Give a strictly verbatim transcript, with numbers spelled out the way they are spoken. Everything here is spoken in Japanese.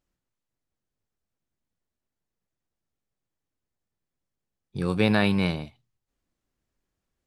呼べないね。